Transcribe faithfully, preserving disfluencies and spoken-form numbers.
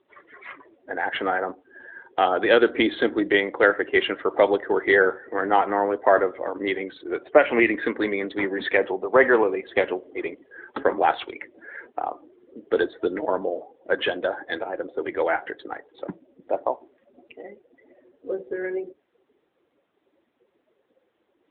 an action item. Uh, the other piece simply being clarification for public who are here, who are not normally part of our meetings. The special meeting simply means we rescheduled the regularly scheduled meeting from last week. Uh, but it's the normal agenda and items that we go after tonight. So that's all. Okay. Was there any